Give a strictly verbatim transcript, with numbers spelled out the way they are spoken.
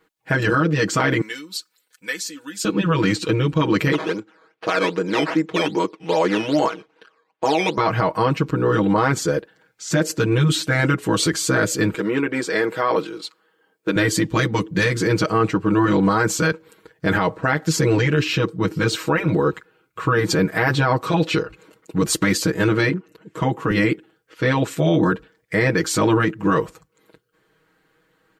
Have you heard the exciting news? N A C I recently released a new publication titled The N A C I Playbook Volume one, all about how entrepreneurial mindset sets the new standard for success in communities and colleges. The N A C I Playbook digs into entrepreneurial mindset and how practicing leadership with this framework creates an agile culture with space to innovate, co-create, fail forward, and accelerate growth.